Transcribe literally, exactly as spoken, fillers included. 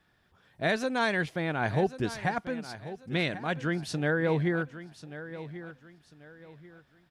As a Niners fan, I hope this happens. Man, my dream scenario here.